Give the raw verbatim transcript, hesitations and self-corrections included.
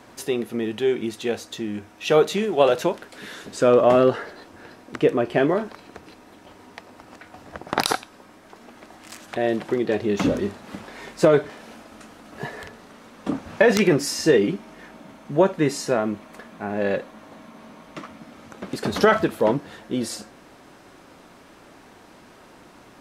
thing for me to do is just to show it to you while I talk. So I'll get my camera and bring it down here to show you. So as you can see, what this um, uh, is constructed from is